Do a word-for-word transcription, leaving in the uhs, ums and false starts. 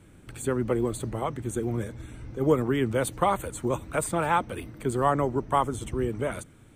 because everybody wants to borrow because they want to, they want to reinvest profits. Well, that's not happening because there are no profits to reinvest.